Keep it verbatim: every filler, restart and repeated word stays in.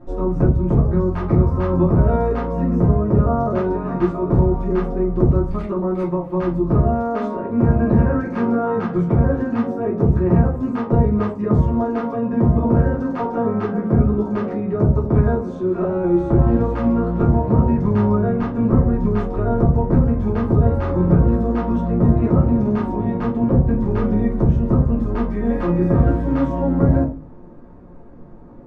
Stolz selbst im Schwankhaus, du glaubst aber ey, sie ist loyal. Ich verkauf hier Instinkt und als Vater meiner Waffe also rasch. Steigen in den Hurricane ein, durchquere die Zeit. Unsere Herzen sind ein, auf die Asche meine Feinde über Meere verteilen. Denn wir führen noch mehr Kriege als das persische Reich. Wenn die auf die Nacht auf Malibu, ey, mit dem Rary durchstrahlen, ab auf Garnitur sein. Und wenn die Sonne durchdringt in die Honeymoon, so jeder du auf dem Pool liegt, zwischen Satz und Zurück geht. Und jetzt alles für den Strom, meine